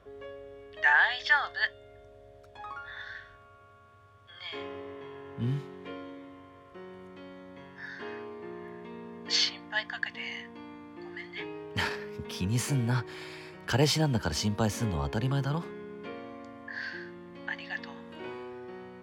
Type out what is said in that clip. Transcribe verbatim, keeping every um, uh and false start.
大丈夫。ねえ。ん？心配かけてごめんね。気にすんな。彼氏なんだから心配すんのは当たり前だろ。